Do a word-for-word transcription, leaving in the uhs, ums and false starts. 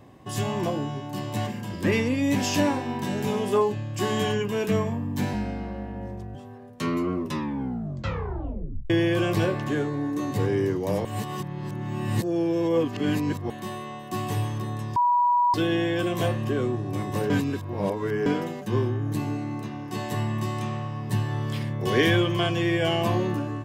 Some more made to shine those oak trees windows. And I met Joe and they walked. Oh, I've been to said I met Joe and played the quarry road. Well, my neon